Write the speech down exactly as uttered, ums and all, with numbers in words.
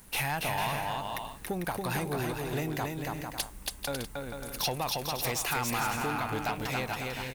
แคทหรอพุ่งกับก็ให้กูเล่นกับเออเขาแบบเขาแบบเฟซไทม์มาพุ่งกับอยู่ต่างประเทศ